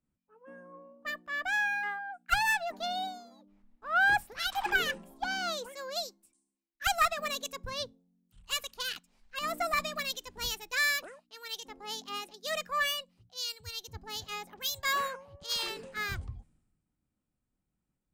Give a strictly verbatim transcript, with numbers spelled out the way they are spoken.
I love you, Kitty! Oh, slide in the box! Yay, sweet! I love it when I get to play as a cat. I also love it when I get to play as a dog, and when I get to play as a unicorn, and when I get to play as a rainbow, and, uh...